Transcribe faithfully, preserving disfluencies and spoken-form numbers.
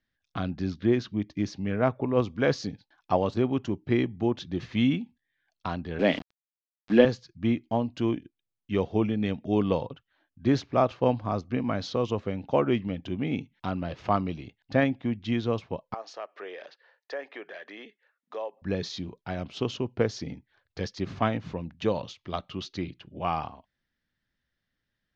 and disgraced with its miraculous blessings. I was able to pay both the fee and the rent. Blessed be unto your holy name, O Lord. This platform has been my source of encouragement to me and my family. Thank you, Jesus, for answered prayers. Thank you, Daddy. God bless you. I am so so person testifying from Jos, Plateau State. Wow.